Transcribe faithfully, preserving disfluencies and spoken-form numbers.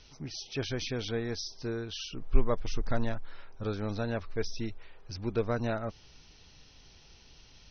Cieszę się, że jest próba poszukania rozwiązania w kwestii zbudowania